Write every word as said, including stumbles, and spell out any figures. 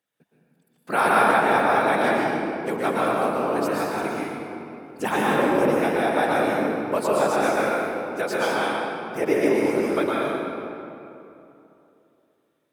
प्राणका लागि एउटा महत्त्वपूर्ण स्थान जहाँ हामी बसोबास गर्छौँ, जसमा धेरै